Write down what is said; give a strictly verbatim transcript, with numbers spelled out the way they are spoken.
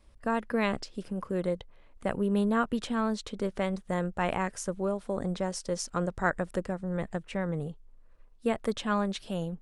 God grant, he concluded, that we may not be challenged to defend them by acts of willful injustice on the part of the government of Germany. Yet the challenge came,